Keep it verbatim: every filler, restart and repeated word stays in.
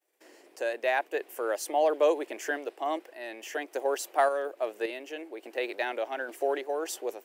To adapt it for a smaller boat, we can trim the pump and shrink the horsepower of the engine. We can take it down to one hundred forty horse with a